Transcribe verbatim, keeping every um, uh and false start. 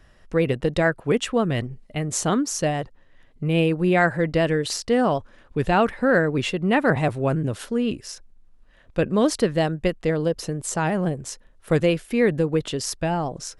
braided the dark witch woman, and some said, Nay, we are her debtors still. Without her we should never have won the fleece. But most of them bit their lips in silence, for they feared the witch's spells.